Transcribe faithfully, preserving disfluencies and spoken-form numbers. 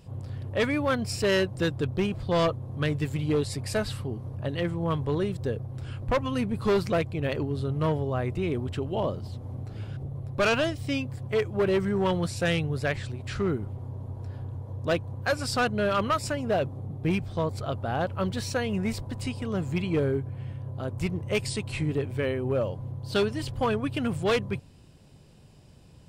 Everyone said that the B-plot made the video successful, and everyone believed it. Probably because, like, you know, it was a novel idea, which it was. But I don't think it, what everyone was saying was actually true. Like, as a side note, I'm not saying that B-plots are bad. I'm just saying this particular video uh, didn't execute it very well. So at this point, we can avoid